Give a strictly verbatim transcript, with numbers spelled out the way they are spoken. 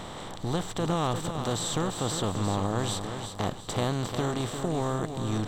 lifted off the surface of Mars at ten thirty-four U